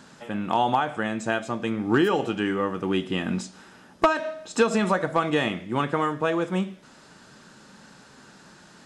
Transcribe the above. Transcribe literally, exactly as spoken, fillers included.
and all my friends have something real to do over the weekends. But still seems like a fun game. You want to come over and play with me?